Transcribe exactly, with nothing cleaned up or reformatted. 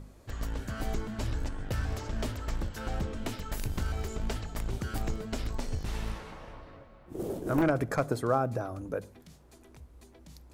I'm gonna have to cut this rod down, but